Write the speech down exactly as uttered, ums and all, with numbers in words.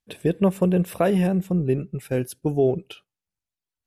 Der Ort wird noch von den Freiherren von Lindenfels bewohnt.